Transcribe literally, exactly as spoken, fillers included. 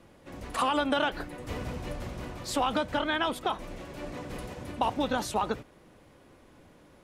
थाल अंदर रख, स्वागत करना है ना उसका। बापू तेरा स्वागत।